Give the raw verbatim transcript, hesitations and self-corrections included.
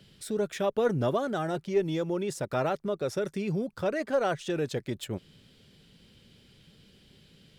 સુરક્ષા પર નવા નાણાકીય નિયમોની સકારાત્મક અસરથી હું ખરેખર આશ્ચર્યચકિત છું.